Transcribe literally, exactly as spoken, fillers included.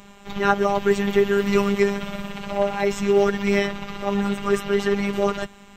यहाँ पे operation theatre भी होंगे और आईसीयू वार्ड भी है। हम उसको स्पेशली बहुत